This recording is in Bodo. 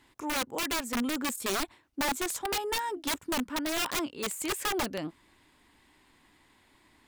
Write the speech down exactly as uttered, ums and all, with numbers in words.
स्क्रु-अप अर्डारजों लोगोसे मोनसे समायना गिफ्ट मोनफानायाव आं एसे सोमोदों।